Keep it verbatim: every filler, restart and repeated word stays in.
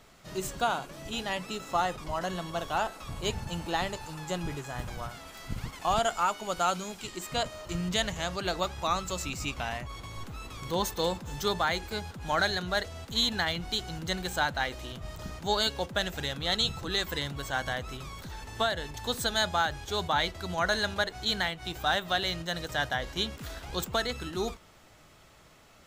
इसका ई ninety five model number का एक इंक्लाइंड इंजन भी डिज़ाइन हुआ है। और आपको बता दूं कि इसका इंजन है वो लगभग पाँच सौ सीसी का है। दोस्तों, जो बाइक मॉडल नंबर ई नाइन्टी इंजन के साथ आई थी वो एक ओपन फ्रेम यानी खुले फ्रेम के साथ आई थी, पर कुछ समय बाद जो बाइक मॉडल नंबर ई नाइन्टी फाइव वाले इंजन के साथ आई थी उस पर एक लूप